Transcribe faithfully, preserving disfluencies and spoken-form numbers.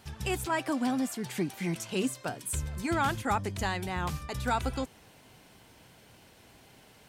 It's like a wellness retreat for your taste buds. You're on Tropic Time now at Tropical...